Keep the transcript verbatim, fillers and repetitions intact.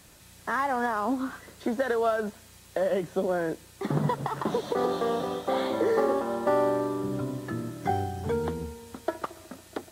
I don't know. She said it was excellent.